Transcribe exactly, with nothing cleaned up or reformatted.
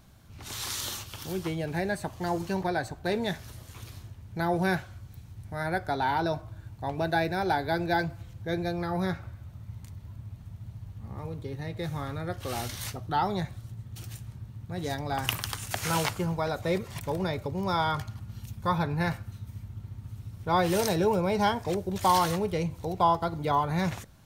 Quý chị nhìn thấy nó sọc nâu chứ không phải là sọc tím nha. Nâu ha. Hoa rất là lạ luôn. Còn bên đây nó là gân gân, gân gân nâu ha. Đó, quý chị thấy cái hoa nó rất là độc đáo nha. Nó dạng là nâu chứ không phải là tím. Củ này cũng uh, có hình ha. Rồi lứa này lứa mười mấy tháng, củ cũng to nha quý chị, củ to cả cùm giò này ha.